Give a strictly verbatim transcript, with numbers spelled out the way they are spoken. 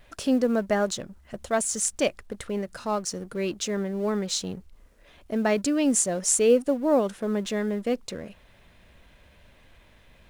The Kingdom of Belgium had thrust a stick between the cogs of the great German war machine, and by doing so saved the world from a German victory.